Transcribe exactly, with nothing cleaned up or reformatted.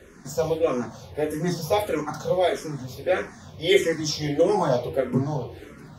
Самое главное, когда ты вместе с автором открываешь для себя, и если это еще и новое, то как бы, ну,